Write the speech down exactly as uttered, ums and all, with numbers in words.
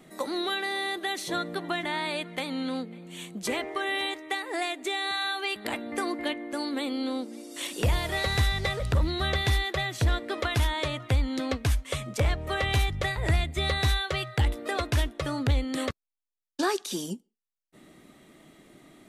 घूमण दा शौक बड़ा है तैनू, जयपुर ता ले जावे कट्टू कट्टू मैनू। यारा नाल घूमण दा शौक बड़ा है तैनू, जयपुर ता ले जावे कट्टू कट्टू मैनू। Likey